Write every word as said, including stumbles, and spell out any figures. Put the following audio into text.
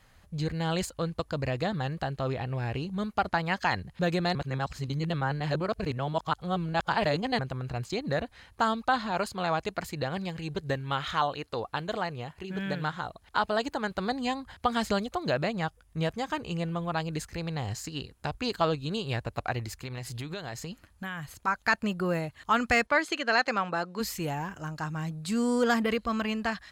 Jurnalis untuk keberagaman Tantowi Anwari mempertanyakan bagaimana memaksidinnya mana habur perinomo ngemna keadangan teman-teman transgender tanpa harus melewati persidangan yang ribet dan mahal itu. Underline ya, ribet hmm. dan mahal. Apalagi teman-teman yang penghasilannya tuh nggak banyak. Niatnya kan ingin mengurangi diskriminasi. Tapi kalau gini ya tetap ada diskriminasi juga nggak sih? Nah, sepakat nih gue. On paper sih kita lihat emang bagus ya, langkah maju lah dari pemerintah.